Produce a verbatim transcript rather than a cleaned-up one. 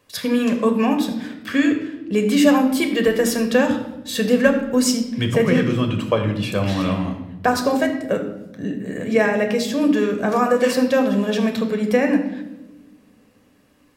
streaming augmente, plus les différents types de data centers se développent aussi. Mais pourquoi C'est-à-dire... il y a besoin de trois lieux différents alors ? Parce qu'en fait, euh, il y a la question d'avoir un data center dans une région métropolitaine.